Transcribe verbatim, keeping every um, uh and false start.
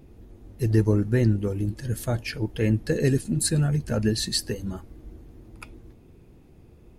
E devolvendo all'interfaccia utente e le funzionalità del sistema.